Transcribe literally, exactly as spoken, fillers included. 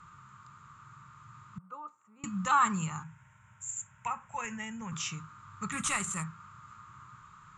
До свидания. Спокойной ночи. Выключайся.